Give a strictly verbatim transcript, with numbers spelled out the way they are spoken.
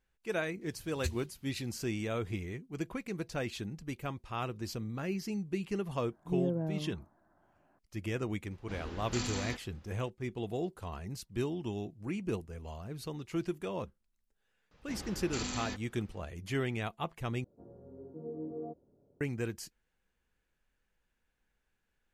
G'day, it's Phil Edwards, Vision C E O here, with a quick invitation to become part of this amazing beacon of hope called Zero. Vision. Together we can put our love into action to help people of all kinds build or rebuild their lives on the truth of God. Please consider the part you can play during our upcoming that it's